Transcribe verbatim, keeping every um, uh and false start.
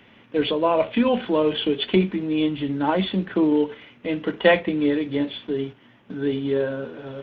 There's a lot of fuel flow, so it's keeping the engine nice and cool and protecting it against the, the uh, uh,